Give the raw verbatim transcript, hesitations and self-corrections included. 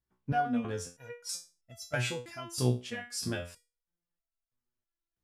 now known as X, and Special Counsel Jack Smith.